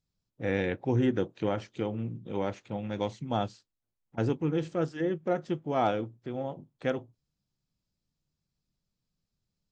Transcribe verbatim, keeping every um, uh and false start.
é, corrida, porque eu acho que é um, eu acho que é um negócio massa. Mas eu planejo fazer para tipo, ah, eu tenho uma- quero